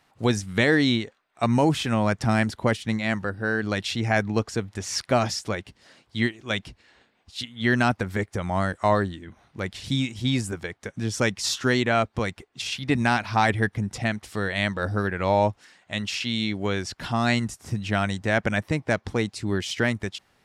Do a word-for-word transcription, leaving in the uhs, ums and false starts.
was very emotional at times, questioning Amber Heard. Like, she had looks of disgust. Like, you're like, you're not the victim, are are you? Like, he he's the victim. Just like straight up, like, she did not hide her contempt for Amber Heard at all, and she was kind to Johnny Depp, and I think that played to her strength that she